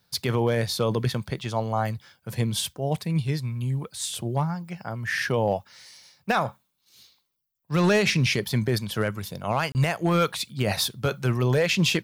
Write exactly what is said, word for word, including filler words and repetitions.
giveaway, so there'll be some pictures online of him sporting his new swag, I'm sure. Now, relationships in business are everything, all right? Networks, yes, but the relationship